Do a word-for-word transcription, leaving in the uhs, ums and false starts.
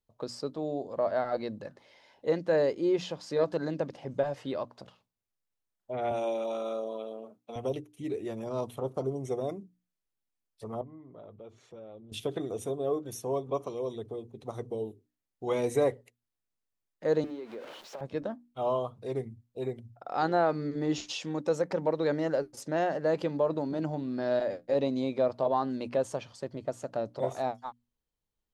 قصته رائعة جدا. انت ايه الشخصيات اللي انت بتحبها فيه اكتر؟ آه انا بقالي كتير، يعني انا اتفرجت عليه من زمان. تمام. بس آه، مش فاكر الاسامي قوي، بس هو البطل هو اللي كنت كنت بحبه قوي. وزاك. ايرين ييجر، صح كده؟ اه، ايرين ايرين. انا مش متذكر برضو جميع الاسماء، لكن برضو منهم آه، ايرين ييجر طبعا. ميكاسا، شخصية ميكاسا كانت بس رائعة.